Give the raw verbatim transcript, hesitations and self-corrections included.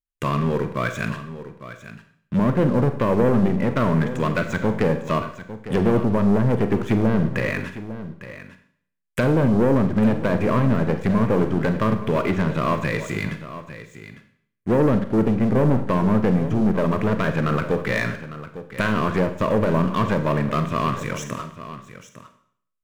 Nuorukaisen. Martin odottaa Volmin epäonnistuvan tässä kokeessa ja joutuvan lähetetyksi länteen. Tällöin Roland menettäisi ainaiseksi mahdollisuuden tarttua isänsä aseisiin. Roland kuitenkin romuttaa Martinin suunnitelmat läpäisemällä kokeen, pääasiassa ovelan asevalintansa ansiosta.